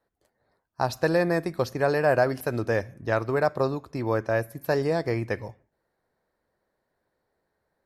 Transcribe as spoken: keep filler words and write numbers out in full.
Astelehenetik ostiralera erabiltzen dute, jarduera produktibo eta hezitzaileak egiteko.